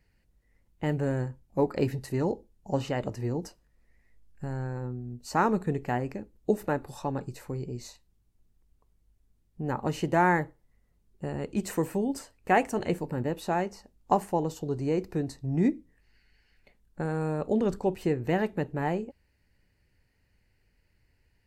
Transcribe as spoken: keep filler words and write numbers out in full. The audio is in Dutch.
En we ook eventueel, als jij dat wilt, um, samen kunnen kijken of mijn programma iets voor je is. Nou, als je daar uh, iets voor voelt, kijk dan even op mijn website afvallen zonder dieet punt nu. Uh, onder het kopje werk met mij.